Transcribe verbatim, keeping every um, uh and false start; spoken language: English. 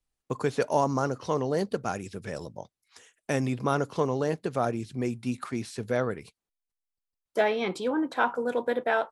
because there are monoclonal antibodies available. And these monoclonal antibodies may decrease severity. Diane, do you want to talk a little bit about